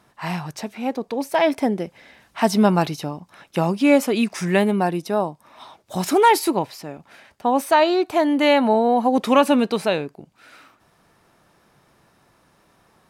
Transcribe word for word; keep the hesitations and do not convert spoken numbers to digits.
아, 어차피 해도 또 쌓일 텐데. 하지만 말이죠. 여기에서 이 굴레는 말이죠. 벗어날 수가 없어요. 더 쌓일 텐데 뭐 하고 돌아서면 또 쌓여있고.